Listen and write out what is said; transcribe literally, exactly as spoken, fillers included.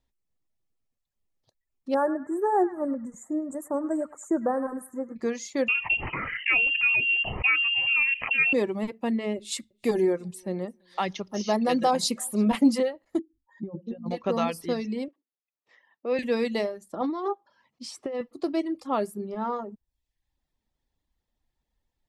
Yani güzel, hani düşününce sana da yakışıyor. Ben hani sürekli görüşüyorum. Hep hani şık görüyorum seni. Ay çok Hani teşekkür benden daha ederim. şıksın bence. Yok canım, o Öncelikle onu kadar değil. söyleyeyim. Öyle öyle. Ama işte bu da benim tarzım ya.